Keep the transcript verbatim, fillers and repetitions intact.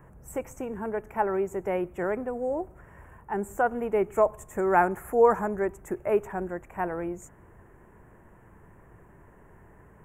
sixteen hundred calories a day during the war, and suddenly they dropped to around four hundred to eight hundred calories.